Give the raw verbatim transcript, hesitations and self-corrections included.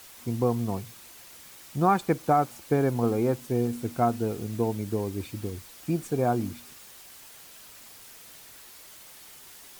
schimbăm noi. Nu așteptați pere mălăiețe să cadă în două mii douăzeci și doi. Fiți realiști.